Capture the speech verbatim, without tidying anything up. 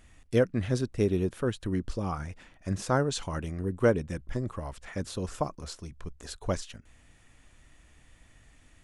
Ayrton hesitated at first to reply, and Cyrus Harding regretted that Pencroft had so thoughtlessly put this question.